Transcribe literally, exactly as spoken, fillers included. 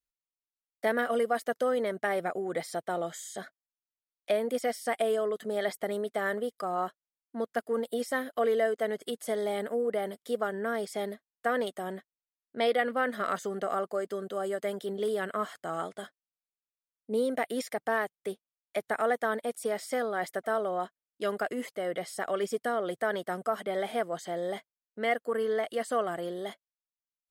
Tämä oli vasta toinen päivä uudessa talossa. Entisessä ei ollut mielestäni mitään vikaa, mutta kun isä oli löytänyt itselleen uuden kivan naisen, Tanitan, meidän vanha asunto alkoi tuntua jotenkin liian ahtaalta. Niinpä iskä päätti, että aletaan etsiä sellaista taloa, jonka yhteydessä olisi talli Tanitan kahdelle hevoselle, Merkurille ja Solarille.